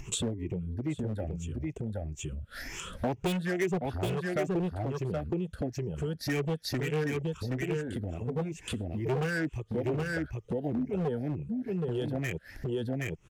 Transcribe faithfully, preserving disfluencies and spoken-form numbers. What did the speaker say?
지역 이름들이 등장하지요. 등장하지요. 어떤 지역에서 어떤 지역에서 방역 사건이 터지면 그 지역의 지위를 지역의 지위를 시키거나 혹은 시키거나 이름을 바꿔 이름을 바꿔버리는 내용은 예전에 예전에